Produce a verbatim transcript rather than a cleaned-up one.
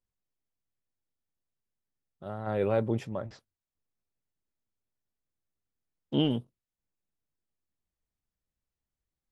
Ah, e lá é bom demais. Hum,